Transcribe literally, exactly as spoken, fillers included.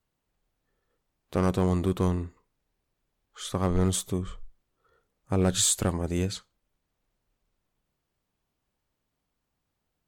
των ατόμων τούτων στο αγαπημένους τους, αλλά και στους τραυματίες.